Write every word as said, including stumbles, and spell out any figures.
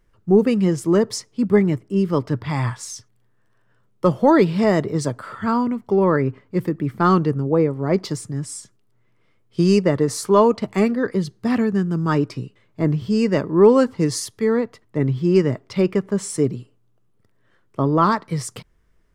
Moving his lips, he bringeth evil to pass. The hoary head is a crown of glory if it be found in the way of righteousness. He that is slow to anger is better than the mighty, and he that ruleth his spirit than he that taketh a city. The lot is